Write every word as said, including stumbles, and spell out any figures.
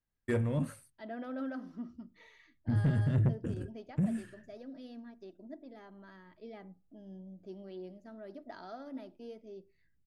Tiền đúng không? À, đâu đâu đâu đâu. Ờ, từ thiện thì chắc là chị cũng sẽ giống em ha, chị cũng thích đi làm, mà đi làm ừm, thiện nguyện xong rồi giúp đỡ này kia thì